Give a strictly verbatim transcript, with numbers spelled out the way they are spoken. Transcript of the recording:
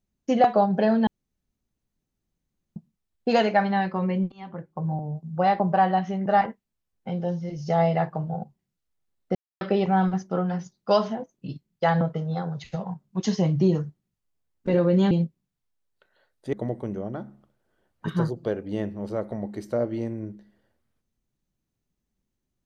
Sí la compré una. Fíjate que a mí no me convenía porque como voy a comprar la central, entonces ya era como tengo que ir nada más por unas cosas y ya no tenía mucho, mucho sentido, pero venía bien. Sí, como con Joana, está Ajá. súper bien, o sea, como que está bien,